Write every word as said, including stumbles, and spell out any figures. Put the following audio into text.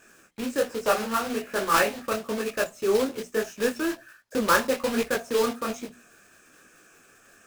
Dieser Zusammenhang mit Vermeiden von Kommunikation ist der Schlüssel zu mancher Kommunikation von Schizophrenen.